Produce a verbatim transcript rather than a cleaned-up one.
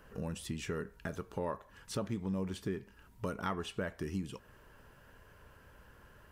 orange t-shirt at the park. Some people noticed it, but I respect it. He was